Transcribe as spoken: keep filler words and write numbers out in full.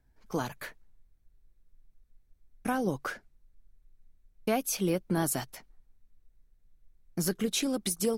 Кларк. Пролог. Пять лет назад. Заключила б сделку